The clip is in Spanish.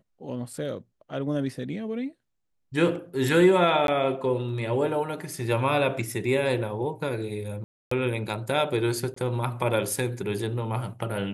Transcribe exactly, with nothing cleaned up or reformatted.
O no sé, alguna pizzería por ahí. Yo, yo iba con mi abuelo a uno que se llamaba la Pizzería de la Boca, que a mi abuelo le encantaba, pero eso está más para el centro, yendo más para el